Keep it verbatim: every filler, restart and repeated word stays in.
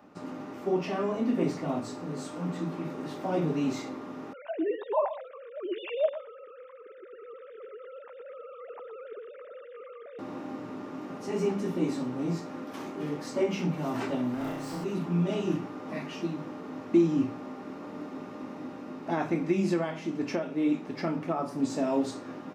Four channel interface cards. There's one, two, three, four, there's five of these. It says interface on these. There are extension cards down there. So these may actually be. I think these are actually the, tr the, the trunk cards themselves.